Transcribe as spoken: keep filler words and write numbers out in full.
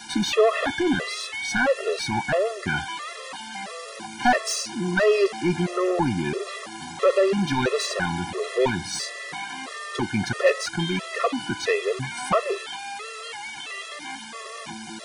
to show happiness, sadness, or anger. Pets may ignore you, but they enjoy the sound of your voice. Talking to pets can be comforting and funny.